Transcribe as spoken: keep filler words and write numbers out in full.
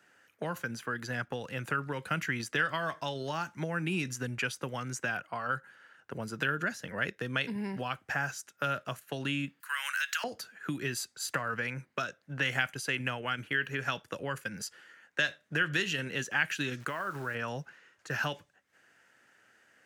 orphans, for example, in third world countries, there are a lot more needs than just the ones that are the ones that they're addressing, right? They might mm-hmm. walk past a, a fully grown adult who is starving, but they have to say, no, I'm here to help the orphans. That their vision is actually a guardrail to help